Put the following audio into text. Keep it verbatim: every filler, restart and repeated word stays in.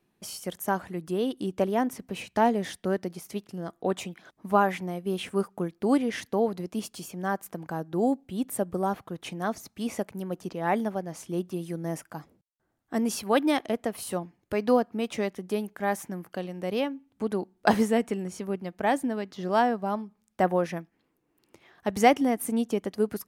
в сердцах людей, и итальянцы посчитали, что это действительно очень важная вещь в их культуре, что в две тысячи семнадцатом году пицца была включена в список нематериального наследия ЮНЕСКО. А на сегодня это все. Пойду отмечу этот день красным в календаре, буду обязательно сегодня праздновать, желаю вам того же. Обязательно оцените этот выпуск